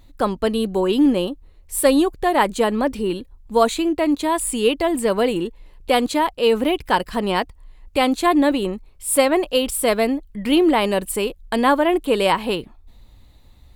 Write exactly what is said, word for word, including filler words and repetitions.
Company बोईंगने संयुक्त राज्यांमधील वॉशिंग्टनच्या Seattle जवळील त्यांच्या एव्हरेट कारखान्यात त्यांच्या नवीन सात आठ सात ड्रीमलाइनरचे अनावरण केले आहे.